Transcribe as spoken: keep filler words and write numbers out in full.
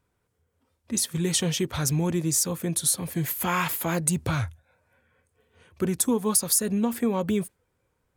This relationship has molded itself into something far, far deeper. But the two of us have said nothing while being